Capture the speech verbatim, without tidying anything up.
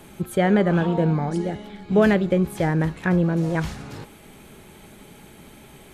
insieme da marito e moglie. Buona vita insieme, anima mia.